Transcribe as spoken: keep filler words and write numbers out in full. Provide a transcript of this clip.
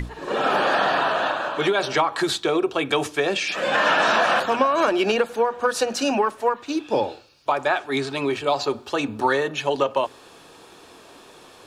Would you ask Jacques Cousteau to play Go Fish? Come on, you need a four-person team. We're four people. By that reasoning, we should also play bridge, hold up a...